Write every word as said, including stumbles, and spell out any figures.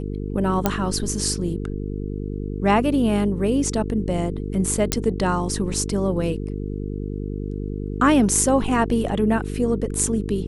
when all the house was asleep, Raggedy Ann raised up in bed and said to the dolls who were still awake, "I am so happy I do not feel a bit sleepy.